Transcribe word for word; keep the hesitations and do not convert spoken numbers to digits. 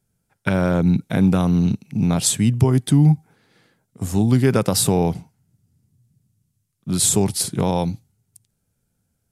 Um, en dan naar Sweetboy toe voelde je dat dat zo... Een soort... ja